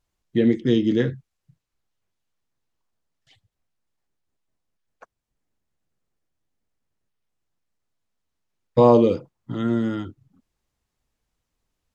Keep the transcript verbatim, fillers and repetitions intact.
Yemekle ilgili. Pahalı. Ha,